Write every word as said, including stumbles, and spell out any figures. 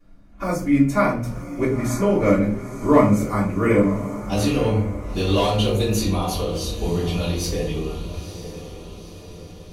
has been tagged with the slogan Runs and Rhythm. As you know, the launch of Vincy Masters was originally scheduled